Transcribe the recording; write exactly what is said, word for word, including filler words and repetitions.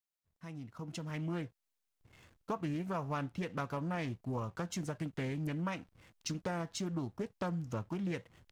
hai nghìn không trăm hai mươi. Góp ý và hoàn thiện báo cáo này của các chuyên gia kinh tế nhấn mạnh chúng ta chưa đủ quyết tâm và quyết liệt